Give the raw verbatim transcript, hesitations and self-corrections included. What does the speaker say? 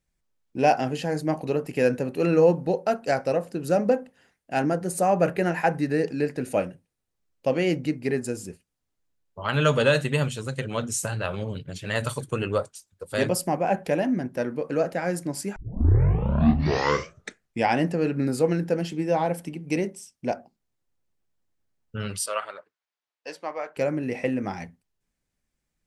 لا مفيش حاجه اسمها قدراتي كده، انت بتقول اللي هو ببقك اعترفت بذنبك على الماده الصعبه، بركنها لحد دي- ليله الفاينل، طبيعي تجيب جريد زي الزفت. وانا لو بدات بيها مش هذاكر المواد السهله عموما عشان هي تاخد كل الوقت، انت يبقى فاهم. اسمع بقى الكلام، ما انت الب- الوقت عايز نصيحه. يعني انت بال- بالنظام اللي انت ماشي بيه ده عارف تجيب جريدز؟ لا. امم بصراحه لا. اسمع بقى الكلام اللي يحل معاك.